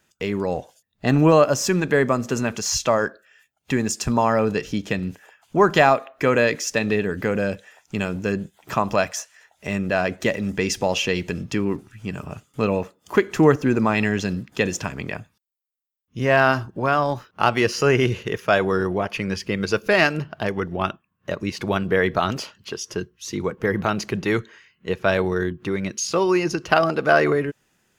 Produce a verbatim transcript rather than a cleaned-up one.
a role. And we'll assume that Barry Bonds doesn't have to start doing this tomorrow, that he can work out, go to extended or go to, you know, the complex and uh, get in baseball shape and do, you know, a little quick tour through the minors and get his timing down. Yeah, well, obviously, if I were watching this game as a fan, I would want at least one Barry Bonds just to see what Barry Bonds could do. If I were doing it solely as a talent evaluator,